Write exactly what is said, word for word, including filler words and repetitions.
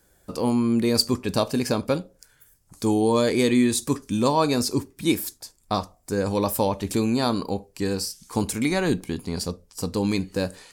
Att om det är en spurtetapp till exempel, då är det ju spurtlagens uppgift att eh, hålla fart i klungan och eh, kontrollera utbrytningen så att, så att de inte